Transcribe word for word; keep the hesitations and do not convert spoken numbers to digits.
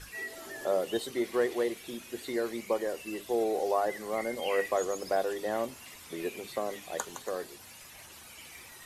Uh, this would be a great way to keep the C R V bug out vehicle alive and running, or if I run the battery down, leave it in the sun, I can charge it.